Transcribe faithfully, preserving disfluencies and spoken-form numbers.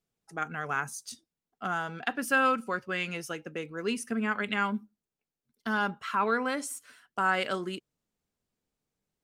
about in our last um, episode. Fourth Wing is like the big release coming out right now. Uh, Powerless by Elite